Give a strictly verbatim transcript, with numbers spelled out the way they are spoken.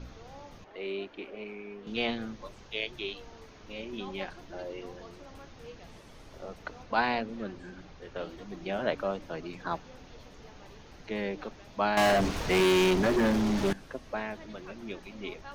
Thì ki nghe nghe cái gì? Nghe cái gì nha? Thời ờ, cấp ba của mình từ từ để mình nhớ lại coi thời đi học. Ok, cấp ba thì nói chung cấp ba của mình có nhiều kỷ niệm.